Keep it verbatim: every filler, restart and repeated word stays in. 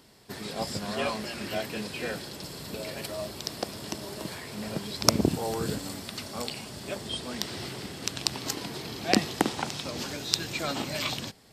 Up and around yep, and, and back in the chair. Okay. And then I just lean forward and I'm out. Yep. Swing. Okay. So we're going to sit you on the edge.